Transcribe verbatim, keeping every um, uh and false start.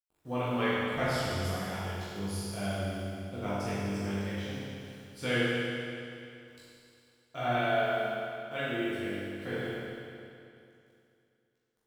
one of my questions I had was um, about taking this medication. So uh, I don't really, okay, cra-